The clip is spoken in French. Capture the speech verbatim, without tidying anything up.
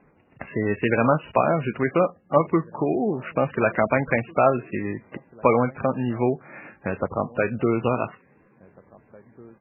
C'est, c'est vraiment super. J'ai trouvé ça un peu court. Je pense que la campagne principale, c'est pas loin de trente niveaux. Euh, ça prend peut-être deux heures à